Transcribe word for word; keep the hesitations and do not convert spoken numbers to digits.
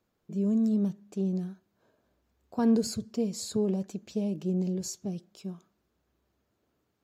di ogni mattina, quando su te sola ti pieghi nello specchio.